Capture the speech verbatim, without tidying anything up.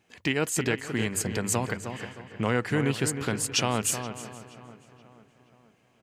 Die Ärzte der Queen sind in Sorge. Neuer König ist Prinz Charles.